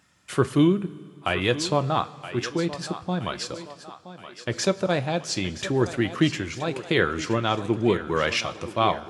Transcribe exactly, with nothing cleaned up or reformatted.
For food, I yet saw not which way to supply myself, except that I had seen two or three creatures like hares run out of the wood where I shot the fowl.